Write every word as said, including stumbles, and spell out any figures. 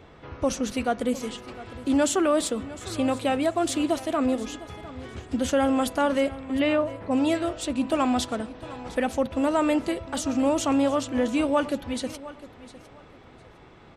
por sus cicatrices. Y no solo eso, sino que había conseguido hacer amigos. Dos horas más tarde, Leo, con miedo, se quitó la máscara, pero afortunadamente a sus nuevos amigos les dio igual que tuviese